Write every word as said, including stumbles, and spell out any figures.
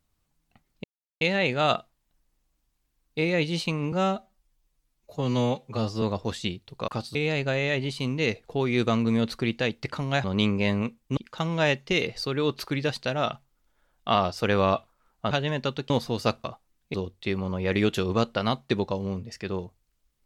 エーアイ が エーアイ 自身がこの画像が欲しいとか、かつ エーアイ が エーアイ 自身でこういう番組を作りたいって考えの人間の考えてそれを作り出したら、ああそれは始めた時の創作家像っていうものをやる余地を奪ったなって僕は思うんですけど、